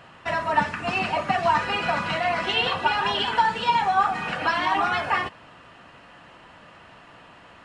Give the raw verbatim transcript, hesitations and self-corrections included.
Pero por aquí, este guapito quiere decir, mi amiguito Diego va a dar un mensaje.